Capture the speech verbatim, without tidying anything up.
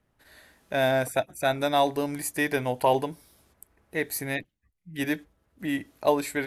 Ee, sen- senden aldığım listeyi de not aldım. Hepsini gidip bir alışveriş